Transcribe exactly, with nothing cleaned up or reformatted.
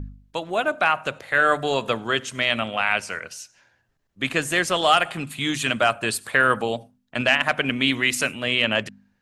But what about the parable of the rich man and Lazarus? Because there's a lot of confusion about this parable, and that happened to me recently, and I